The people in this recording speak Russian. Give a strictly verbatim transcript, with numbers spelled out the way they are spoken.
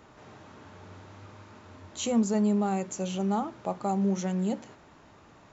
чем занимается жена пока мужа нет